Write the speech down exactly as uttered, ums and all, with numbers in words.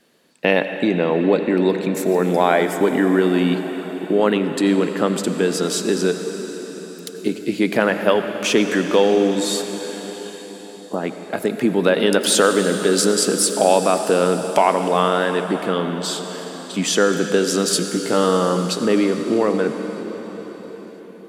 at, you know, what you're looking for in life, what you're really wanting to do when it comes to business. Is it, it, it could kind of help shape your goals. Like, I think people that end up serving their business, it's all about the bottom line. It becomes, you serve the business, it becomes maybe more of a